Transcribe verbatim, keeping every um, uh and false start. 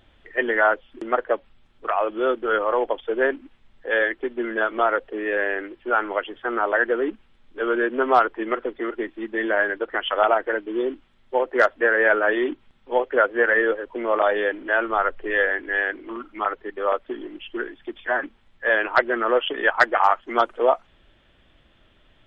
xilligaas markab burcadbadeedu ay hore u qabsadeen kadibna maaragtay sidaan maqashiisana laga gaday dabadeedna maaragtay markabkii markay sii dayn lahaayeen dadkan shaqaalaha kala degeen waqtigaas dheer ayaa la hayay waqtigaas dheer ayay waxay ku noolaayeen meel maaragtay maaragtay dhibaato iyo mushkilo iska jiraan xagga nolosha iyo xagga caafimaadkaba